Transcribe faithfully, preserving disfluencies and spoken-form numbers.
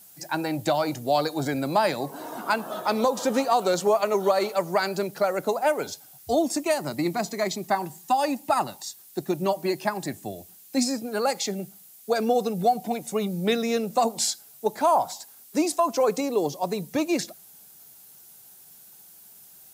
and then died while it was in the mail, and, and most of the others were an array of random clerical errors. Altogether, the investigation found five ballots that could not be accounted for. This is an election where more than one point three million votes were cast. These voter I D laws are the biggest